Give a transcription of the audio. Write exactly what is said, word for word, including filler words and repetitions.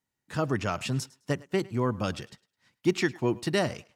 coverage options that fit your budget. Get your quote today